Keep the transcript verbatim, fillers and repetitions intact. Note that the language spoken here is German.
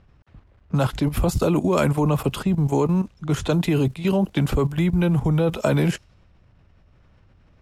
Nachdem fast alle Ureinwohner vertrieben wurden, gestand die Regierung den verbliebenen hundert einen